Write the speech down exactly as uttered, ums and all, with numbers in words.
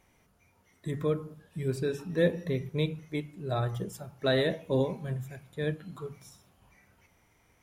Depot uses the technique with larger supplier or manufactured goods.